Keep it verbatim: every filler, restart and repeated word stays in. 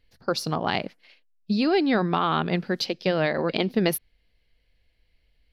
personal life. You and your mom in particular were infamous